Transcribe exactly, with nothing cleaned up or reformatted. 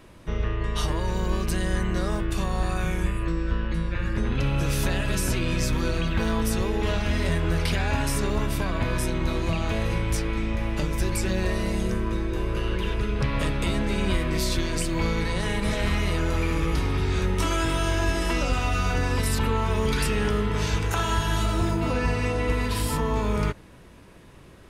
Holding apart, the fantasies will melt away, and the castle falls in the light of the day. And in the end it's just wood and hay. Oh, bright lights grow dim. I'll wait for